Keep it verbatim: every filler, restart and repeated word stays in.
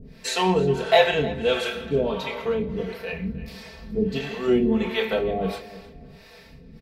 So it was evident that there was a God who created everything, but didn't really want to give their life